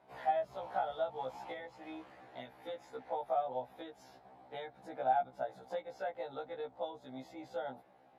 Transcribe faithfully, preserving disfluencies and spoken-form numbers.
has some kind of level of scarcity and fits the profile or fits their particular appetite. So take a second, look at their post. If you see certain